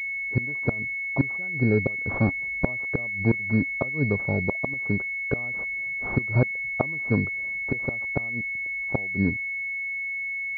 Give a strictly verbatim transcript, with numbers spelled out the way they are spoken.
ꯍꯤꯟꯗꯨꯁꯇꯥꯟ ꯀꯨꯁꯥꯟꯒꯤ ꯂꯩꯕꯥꯛ ꯑꯁꯤ ꯄꯥꯁꯀꯥ ꯕꯨꯔꯒꯤ ꯑꯔꯣꯏꯕ ꯐꯥꯎꯕ ꯑꯃꯁꯨꯡ ꯀꯥꯁ, ꯁꯨꯘꯗ ꯑꯃꯁꯨꯡ ꯈꯦꯆꯥꯁ꯭ꯇꯥꯟ ꯐꯥꯎꯕꯅꯤ꯫